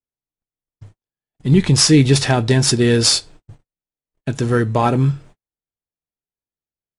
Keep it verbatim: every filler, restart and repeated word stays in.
And you can see just how dense it is at the very bottom.